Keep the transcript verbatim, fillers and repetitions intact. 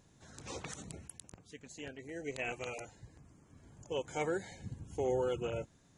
As you can see under here, we have a little cover for the